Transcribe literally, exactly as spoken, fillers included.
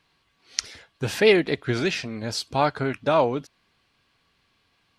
The failed acquisition has sparked doubts